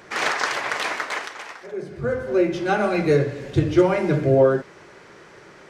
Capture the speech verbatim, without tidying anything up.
I was privileged not only to, to join the board,